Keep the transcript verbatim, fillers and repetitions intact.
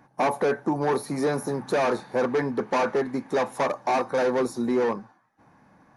After two more seasons in charge, Herbin departed the club for arch-rivals Lyon.